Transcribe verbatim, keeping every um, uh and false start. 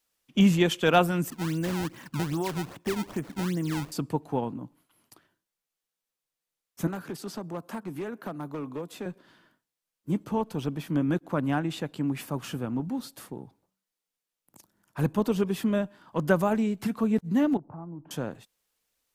iść jeszcze razem z innymi, by złożyć w tym czy w innym miejscu pokłonu. Cena Chrystusa była tak wielka na Golgocie, nie po to, żebyśmy my kłaniali się jakiemuś fałszywemu bóstwu, ale po to, żebyśmy oddawali tylko jednemu Panu cześć.